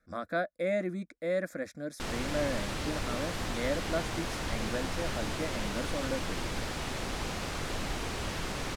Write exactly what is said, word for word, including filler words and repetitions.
म्हाका Air Wick air freshener spray मेळ्ळें पूण हांवें फ्लॅर प्लास्टिक्स हँगवेलचे हलके हँगर्स ऑर्डर केल्ले.